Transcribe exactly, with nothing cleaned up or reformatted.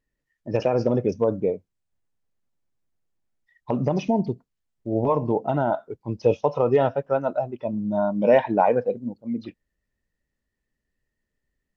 انت هتلاعب الزمالك الاسبوع الجاي. هل- ده مش منطق. وبرضه انا كنت الفتره دي انا فاكر انا الاهلي كان مريح اللعيبه تقريبا وكان مدي